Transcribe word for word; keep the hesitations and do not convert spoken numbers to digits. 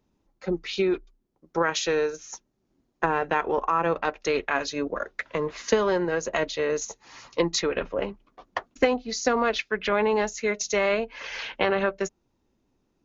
compute brushes uh, that will auto-update as you work and fill in those edges intuitively. Thank you so much for joining us here today, and I hope this